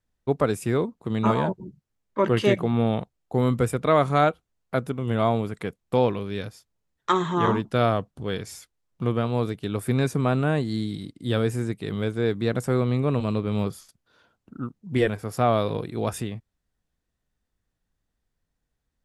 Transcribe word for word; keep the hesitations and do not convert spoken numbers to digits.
Algo parecido con mi novia, Oh, ¿por porque qué? como, como empecé a trabajar, antes nos mirábamos de que todos los días. Y Ajá. ahorita, pues, nos vemos de que los fines de semana y, y a veces de que en vez de viernes a domingo, nomás nos vemos l- viernes a sábado y, o así.